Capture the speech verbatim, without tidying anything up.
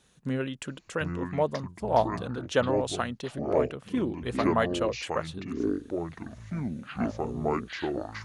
merely to the trend of modern thought and the general scientific point of view, if I might so express it.